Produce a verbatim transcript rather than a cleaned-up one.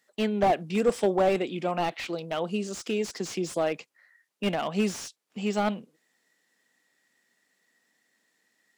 in that beautiful way that you don't actually know he's a skis, because he's like, you know, he's he's on